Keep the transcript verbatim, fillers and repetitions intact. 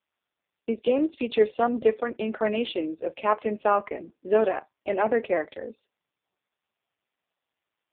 These games feature some different incarnations of Captain Falcon, Zoda, and other characters.